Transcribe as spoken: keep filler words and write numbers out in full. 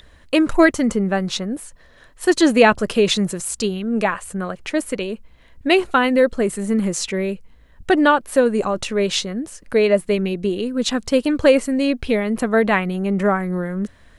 Important inventions, such as the applications of steam, gas, and electricity, may find their places in history, but not so the alterations, great as they may be, which have taken place in the appearance of our dining and drawing rooms.